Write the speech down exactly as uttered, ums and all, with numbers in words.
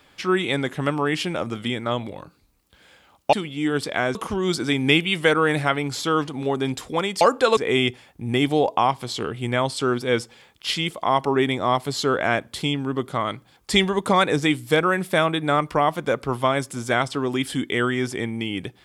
and the commemoration of the Vietnam War. Two years as Cruz is a Navy veteran, having served more than twenty. Art Dela is a naval officer. He now serves as Chief Operating Officer at Team Rubicon. Team Rubicon is a veteran-founded nonprofit that provides disaster relief to areas in need.